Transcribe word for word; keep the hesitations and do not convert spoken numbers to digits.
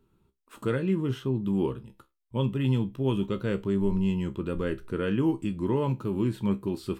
В короли вышел дворник. Он принял позу, какая, по его мнению, подобает королю, и громко высморкался в